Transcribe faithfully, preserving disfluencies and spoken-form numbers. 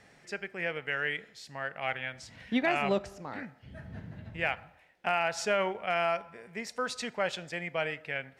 Typically have a very smart audience. You guys um, look smart. Yeah. Uh, so uh, these first two questions, anybody can